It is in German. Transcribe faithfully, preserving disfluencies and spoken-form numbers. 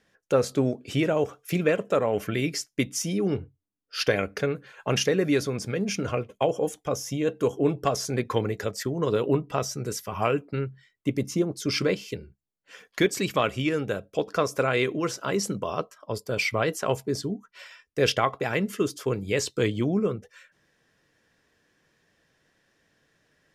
dass du hier auch viel Wert darauf legst, Beziehung stärken, anstelle wie es uns Menschen halt auch oft passiert, durch unpassende Kommunikation oder unpassendes Verhalten die Beziehung zu schwächen. Kürzlich war hier in der Podcast-Reihe Urs Eisenbart aus der Schweiz auf Besuch, der stark beeinflusst von Jesper Juhl und